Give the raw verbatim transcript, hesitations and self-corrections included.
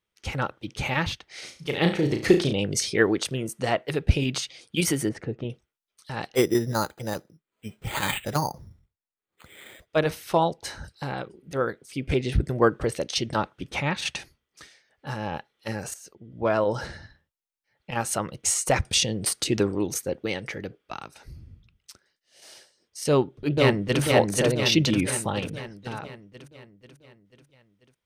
cannot be cached. You can enter the cookie names here, which means that if a page uses this cookie, uh, it is not going to be cached at all. By default, uh, there are a few pages within WordPress that should not be cached, uh, as well as some exceptions to the rules that we entered above. So again, so, the default again, setting should be fine.